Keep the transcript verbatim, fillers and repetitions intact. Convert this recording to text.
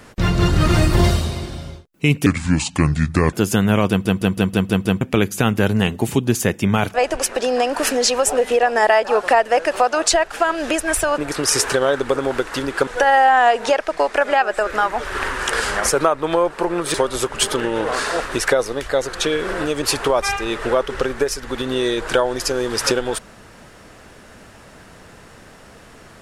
Интервью с кандидата за народен Александър Ненков от десети март. Здравейте, господин Ненков, на живо сме в ефира на Радио К две. Какво да очаквам? Бизнеса от... Ние сме се стремали да бъдем обективни към... Та ГЕРБ, ако управлявате отново? С една дума прогнози. Своето заключително изказване казах, че не видим ситуацията и когато преди десет години трябва наистина да инвестираме